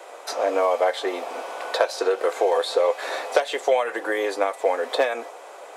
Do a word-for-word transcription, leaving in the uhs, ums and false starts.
I know I've actually tested it before, so it's actually four hundred degrees, not four hundred ten.